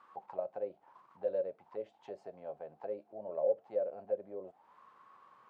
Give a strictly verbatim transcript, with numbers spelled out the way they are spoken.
Opt la trei, Dele Repitești C S Mioveni trei, unu la opt, iar în derbiul